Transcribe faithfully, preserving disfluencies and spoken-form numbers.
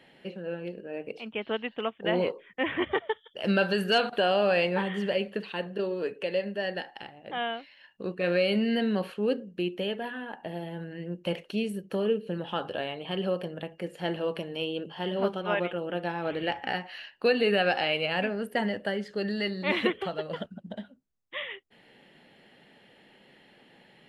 جيش من غير ما جيش ما جيش. انتي هتودي الطلاب في داهية. و ما بالظبط اه يعني محدش بقى يكتب حد والكلام ده لأ يعني. اه. وكمان المفروض بيتابع آم، تركيز الطالب في المحاضرة، يعني هل هو كان مركز، هل هو كان نايم، هل هو طلع بتهزري. بره ورجع ولا لأ. كل ده بقى يعني عارف بصي هنقطع عيش كل الطلبة.